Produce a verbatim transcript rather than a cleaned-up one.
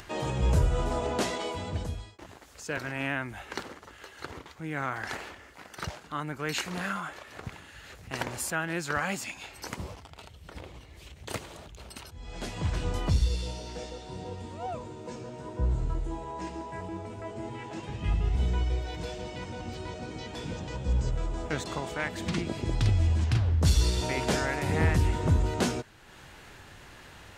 seven A M We are on the glacier now, and the sun is rising. There's Colfax Peak, Baker right ahead.